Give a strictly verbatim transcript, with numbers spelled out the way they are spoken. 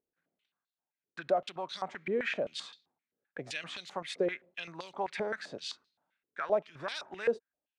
deductible contributions, exemptions from state and local taxes. Got like that list